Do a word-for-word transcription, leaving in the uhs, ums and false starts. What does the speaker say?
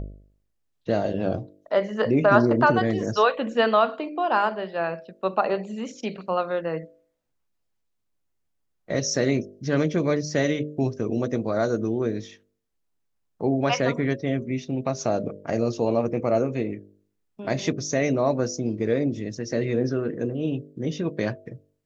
Já, já. É, deze- The eu acho Ring que é tá muito na grande essa. dezoito, dezenove temporada já. Tipo, eu pa- eu desisti, pra falar a verdade. É série. Geralmente eu gosto de série curta, uma temporada, duas. Ou uma série que eu Essa- já tenha visto no passado. Aí lançou a nova temporada, eu vejo. Mas, Uhum. tipo, série nova, assim, grande, essas séries grandes eu, eu nem, nem chego perto.